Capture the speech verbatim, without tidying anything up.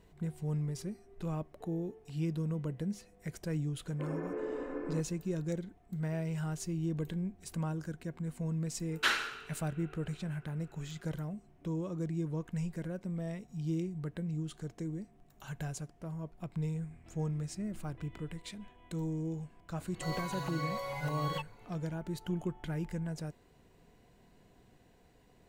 अपने फ़ोन में से, तो आपको ये दोनों बटन्स एक्स्ट्रा यूज़ करना होगा। जैसे कि अगर मैं यहाँ से ये बटन इस्तेमाल करके अपने फ़ोन में से एफ आर पी प्रोटेक्शन हटाने की कोशिश कर रहा हूँ, तो अगर ये वर्क नहीं कर रहा तो मैं ये बटन यूज़ करते हुए हटा सकता हूँ अपने फ़ोन में से एफ आर पी प्रोटेक्शन। तो काफ़ी छोटा सा टूल है, और अगर आप इस टूल को ट्राई करना चाहते